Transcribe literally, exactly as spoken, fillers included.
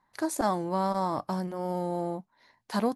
かさんは、あのータロッ